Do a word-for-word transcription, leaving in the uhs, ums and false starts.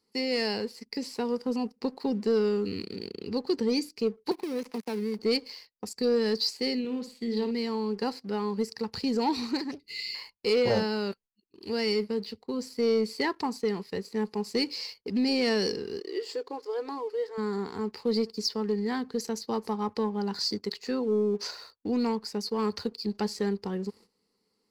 C'est, heu, c'est que ça représente beaucoup de, mmh, beaucoup de risques et beaucoup de responsabilités parce que, heu, tu sais, nous, si jamais on gaffe, ben, on risque la prison et Ouais. heu, ouais, bah, du coup, c'est c'est à penser, en fait, c'est à penser. Mais heu, je compte vraiment ouvrir un un projet qui soit le mien, que ça soit par rapport à l'architecture ou ou non, que ça soit un truc qui me passionne, par exemple.